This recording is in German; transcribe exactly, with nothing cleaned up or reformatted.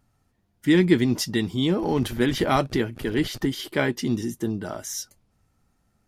Wer gewinnt denn hier, und welche Art der Gerechtigkeit ist denn das?